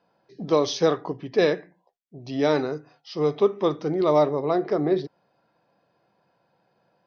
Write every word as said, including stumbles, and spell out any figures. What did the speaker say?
Del cercopitec, diana, sobretot per tenir la barba blanca més llarga.